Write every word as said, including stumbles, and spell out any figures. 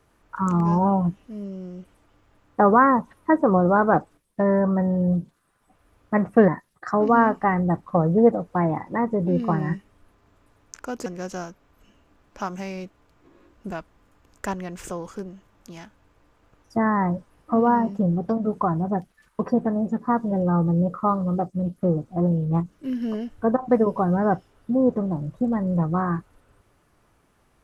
อ๋อนะอืมแต่ว่าถ้าสมมติว่าแบบเออมันมันเฟื่อเขาอืว่าการแบบขอยืดออกไปอ่ะน่าจะดีอืมกว่านะก็จะก็จะทำให้แบบการเงินโฟลว์ขึ้นเนี้ยใช่เพราะว่าอืมถึงก็ต้องดูก่อนว่าแบบโอเคตอนนี้สภาพเงินเรามันไม่คล่องนะแบบมันเฟื่อยอะไรอย่างเงี้ยอือหือก็ต้องไปดูก่อนว่าแบบหนี้ตรงไหนที่มันแบบว่า